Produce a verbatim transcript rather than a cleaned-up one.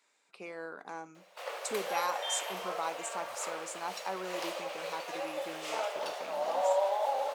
care um, to adapt and provide this type of service. And I, I really do think they're happy to be doing that for their families.